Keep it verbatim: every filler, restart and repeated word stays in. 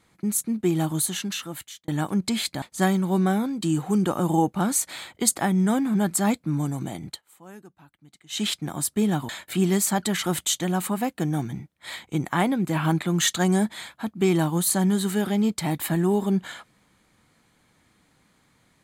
belarussischen Schriftsteller und Dichter. Sein Roman »Die Hunde Europas« ist ein neunhundert-Seiten-Monument, vollgepackt mit Geschichten aus Belarus. Vieles hat der Schriftsteller vorweggenommen. In einem der Handlungsstränge hat Belarus seine Souveränität verloren